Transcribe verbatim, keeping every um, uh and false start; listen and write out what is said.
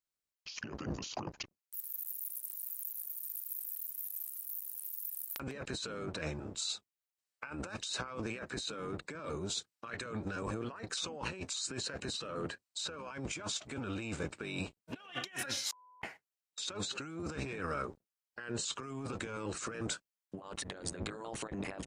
Skipping the script. And the episode ends. And that's how the episode goes. I don't know who likes or hates this episode, so I'm just gonna leave it be. No one gives a sh**. So screw the hero. And screw the girlfriend. What does the girlfriend have